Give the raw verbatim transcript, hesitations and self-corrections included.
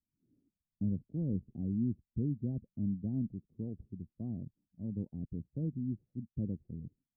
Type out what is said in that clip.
And of course, I use page up and down to scroll through the file, although I prefer to use foot pedal for this.